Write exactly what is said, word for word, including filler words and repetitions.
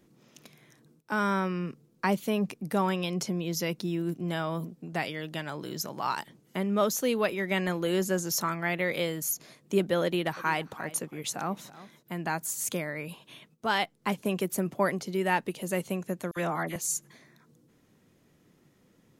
Um, I think going into music, you know that you're going to lose a lot. And mostly what you're going to lose as a songwriter is the ability to hide parts of yourself. And that's scary. But I think it's important to do that because I think that the real artists